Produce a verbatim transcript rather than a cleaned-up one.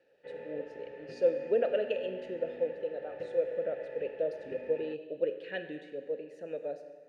towards it. And so we're not going to get into the whole thing about soy products, what it does to your body or what it can do to your body. Some of us